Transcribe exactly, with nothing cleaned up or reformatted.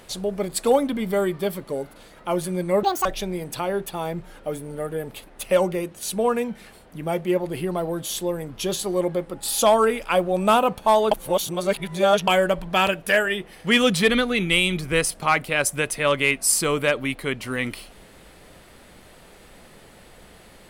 but it's going to be very difficult. I was in the Notre Dame section the entire time. I was in the Notre Dame tailgate this morning. You might be able to hear my words slurring just a little bit, but sorry, I will not apologize. I was fired up about it, Terry. We legitimately named this podcast The Tailgate so that we could drink